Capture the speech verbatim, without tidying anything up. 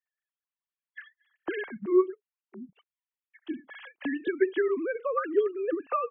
Twitter'daki yorumları falan gördün değil mi?